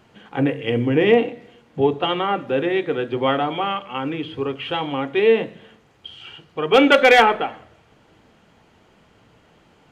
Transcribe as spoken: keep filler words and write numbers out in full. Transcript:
અને એમણે પોતાના દરેક રજવાડામાં આની સુરક્ષા માટે પ્રબંધ કર્યા હતા।